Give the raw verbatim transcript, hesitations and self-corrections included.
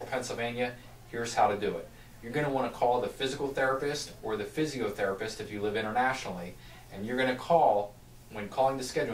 Pennsylvania, here's how to do it. You're going to want to call the physical therapist or the physiotherapist if you live internationally, and you're going to call, when calling the schedule,